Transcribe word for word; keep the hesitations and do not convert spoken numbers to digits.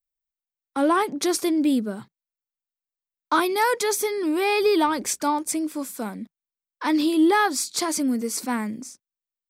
I like Justin Bieber. I know Justin really likes dancing for fun, and he loves chatting with his fans.